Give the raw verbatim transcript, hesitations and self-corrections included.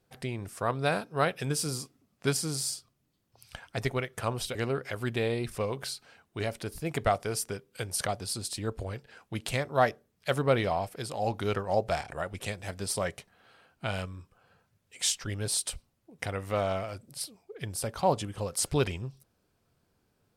from that, right? And this is, this is, I think when it comes to regular, everyday folks, we have to think about this, that, and Scott, this is to your point, we can't write everybody off as all good or all bad, right? We can't have this like um, extremist kind of, uh, in psychology, we call it splitting.